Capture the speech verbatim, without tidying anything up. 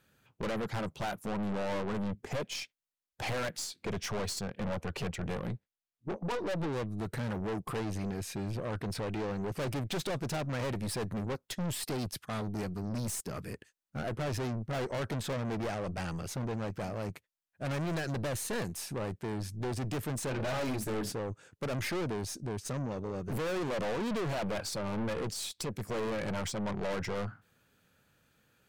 whatever kind of platform you are, whatever you pitch, parents get a choice in, in what their kids are doing. What, what level of the kind of woke craziness is Arkansas dealing with? Like, if just off the top of my head, if you said to me, what two states probably have the least of it? Uh, I'd probably say probably Arkansas and maybe Alabama, something like that. Like, and I mean that in the best sense. Like, there's there's a different set of values there. So, but I'm sure there's there's some level of it. Very little. You do have that some. It's typically in our somewhat larger